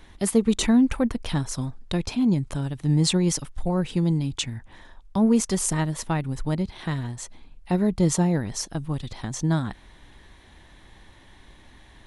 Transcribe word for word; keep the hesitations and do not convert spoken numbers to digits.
As they returned toward the castle, D'Artagnan thought of the miseries of poor human nature, always dissatisfied with what it has, ever desirous of what it has not.